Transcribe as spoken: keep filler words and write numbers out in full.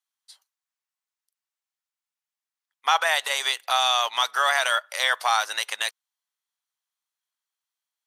My bad, David. Uh, my girl had her AirPods and they connected.